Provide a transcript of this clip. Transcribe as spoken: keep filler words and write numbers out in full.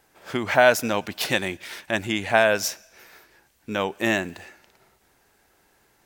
who has no beginning and he has no end.